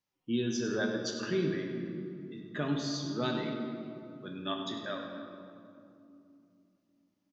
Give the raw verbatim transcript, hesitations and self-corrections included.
Hears a rabbit screaming. It comes running, but not to help.